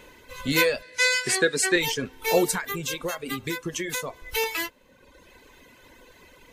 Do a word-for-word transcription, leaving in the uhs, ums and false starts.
Yeah, it's Devastation. Old type D J Gravity, big producer.